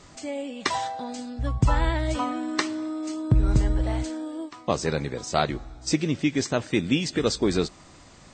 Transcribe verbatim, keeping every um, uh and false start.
Fazer aniversário significa estar feliz pelas coisas